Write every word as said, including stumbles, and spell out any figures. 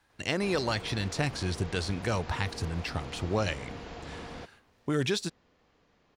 any election in Texas that doesn't go Paxton and Trump's way. We were just